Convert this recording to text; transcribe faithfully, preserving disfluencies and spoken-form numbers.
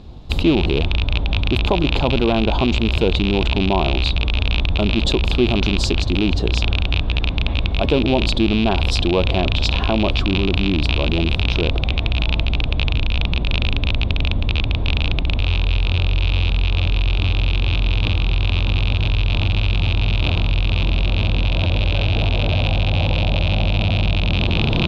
Fuel here. We've probably covered around one hundred thirty nautical miles, and we took three hundred sixty litres. I don't want to do the maths to work out just how much we will have used by the end of the trip.